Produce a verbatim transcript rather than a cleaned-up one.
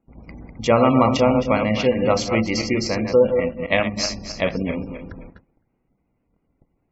Jalan Machang Financial Industry Dispute Center and Elms Avenue.